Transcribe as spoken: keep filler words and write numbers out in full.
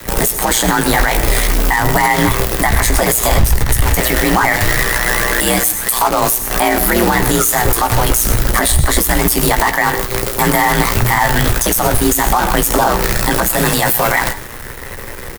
this portion on the array, uh, when that pressure plate is fed through green wire, is toggles every one of these uh, top points, push, pushes them into the uh, background, and then um, takes all of these uh, bottom points below and puts them in the uh, foreground.